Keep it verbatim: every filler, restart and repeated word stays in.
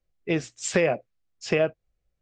es SEAT. SEAT